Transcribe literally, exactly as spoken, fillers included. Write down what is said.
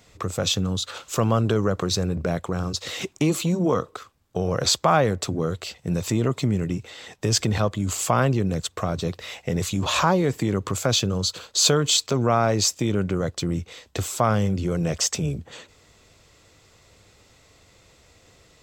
professionals from underrepresented backgrounds. If you work or aspire to work in the theater community, this can help you find your next project. And if you hire theater professionals, search the Rise Theater Directory to find your next team.